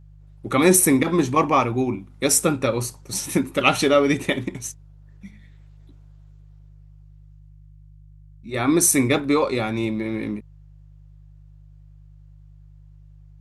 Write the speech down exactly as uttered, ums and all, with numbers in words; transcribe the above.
وكمان السنجاب مش باربع رجول يا اسطى، انت اسكت انت ما تلعبش اللعبه دي تاني يا اسطى. يا عم السنجاب بيق يعني م... م...